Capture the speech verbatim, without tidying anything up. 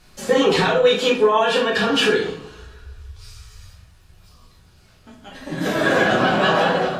Think, how do we keep Raj in the country?